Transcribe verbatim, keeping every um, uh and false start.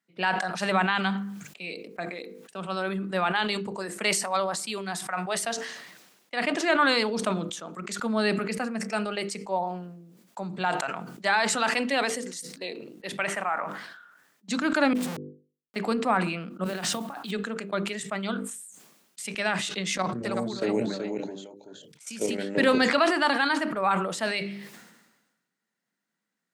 plátano, o sea, de banana, porque para que estamos hablando ahora mismo de banana y un poco de fresa o algo así, unas frambuesas. A la gente eso ya no le gusta mucho, porque es como de, ¿por qué estás mezclando leche con, con plátano? Ya eso a la gente a veces les, les, les parece raro. Yo creo que ahora mismo le cuento a alguien lo de la sopa y yo creo que cualquier español se queda en shock, te lo juro. Seguro, seguro. Sí, sí, pero me acabas de dar ganas de probarlo, o sea, de...